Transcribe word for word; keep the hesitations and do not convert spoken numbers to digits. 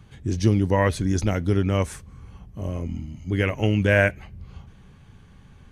is junior varsity. It's not good enough. Um, we got to own that.